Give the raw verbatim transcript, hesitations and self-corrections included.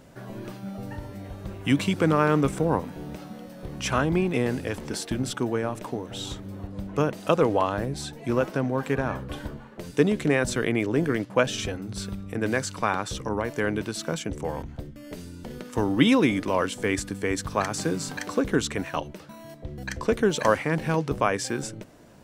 You keep an eye on the forum, chiming in if the students go way off course, but otherwise you let them work it out. Then you can answer any lingering questions in the next class or right there in the discussion forum. For really large face-to-face classes, clickers can help. Clickers are handheld devices